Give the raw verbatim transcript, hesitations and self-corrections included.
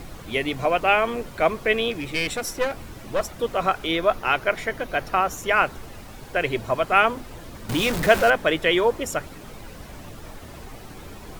यदि भवतां कम्पेनी विशेषस्य वस्तुतः एव आकर्षककथा स्यात् तर्हि भवतां दीर्घतरपरिचयोऽपि सह्यः।